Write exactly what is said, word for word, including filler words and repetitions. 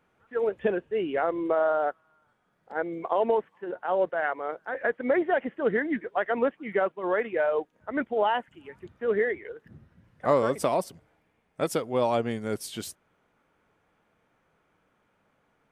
still in Tennessee. I'm uh, I'm almost to Alabama. I, it's amazing I can still hear you. Like, I'm listening to you guys on the radio. I'm in Pulaski. I can still hear you. Oh, that's awesome. That's it. Well, I mean, that's just